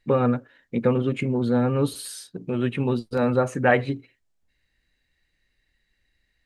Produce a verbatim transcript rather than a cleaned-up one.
urbana. Então, nos últimos anos, nos últimos anos, a cidade